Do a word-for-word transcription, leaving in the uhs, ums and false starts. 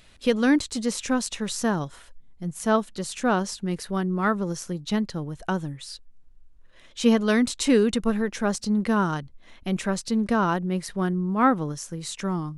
He had learned to distrust herself, and self-distrust makes one marvelously gentle with others. She had learned, too, to put her trust in God, and trust in God makes one marvelously strong.